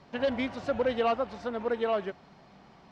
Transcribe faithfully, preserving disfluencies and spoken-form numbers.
Předem ví, co se bude dělat a co se nebude dělat, že?